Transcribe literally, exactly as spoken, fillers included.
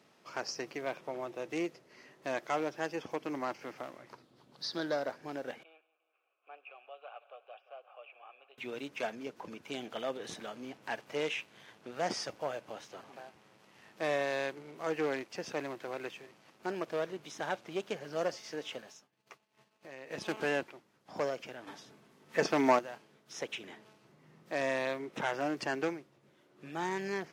خستگی وقت با ما دادید. قبل از هر چیز خودتون رو معرفی بفرمایید. بسم الله الرحمن الرحیم. من جانباز هفتاد درصد حاج محمد جوهری، جمعی کمیته انقلاب اسلامی ارتش و سپاه پاسداران. آقای جوهری چه سالی متولد شدید؟ من متولد بیست و هفت یک هزار و سیصد و چهل هستم. اسم پدرتون؟ خداکرم است. اسم مادر؟ سکینه. فرزند چندمی؟ من